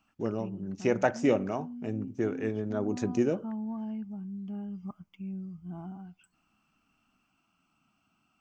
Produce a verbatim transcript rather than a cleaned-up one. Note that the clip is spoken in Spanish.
bueno, cierta acción, ¿no? En, en algún sentido.